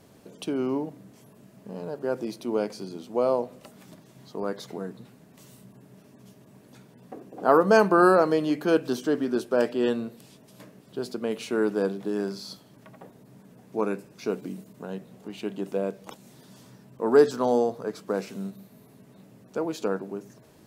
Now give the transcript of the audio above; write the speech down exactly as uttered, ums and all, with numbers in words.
two, and I've got these two x's as well, so x squared. Now remember, I mean, you could distribute this back in just to make sure that it is what it should be, right? We should get that original expression that we started with.